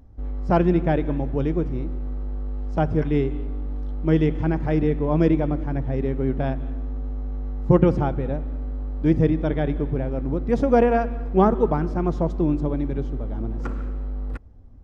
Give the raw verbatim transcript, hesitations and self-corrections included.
सार्वजनिक कार्यक्रममा बोलेको थिएँ। साथीहरूले मैले खाना खाइरहेको, अमेरिकामा खाना खाइरहेको एउटा फोटो छापेर दुई थरी तरकारीको कुरा गर्नुभयो। त्यसो गरेर उहाँहरूको भान्सामा सस्तो हुन्छ भने मेरो शुभकामना छ।